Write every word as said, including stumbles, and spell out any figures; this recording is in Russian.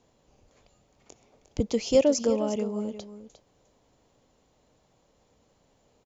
петухи разговаривают